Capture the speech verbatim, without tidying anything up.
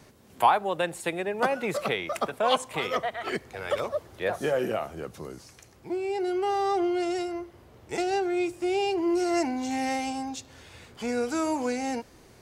Fine, well then sing it in Randy's key, the first key. Can I go? Yes. Yeah, yeah, yeah, please. In a moment, everything can change. Feel the wind.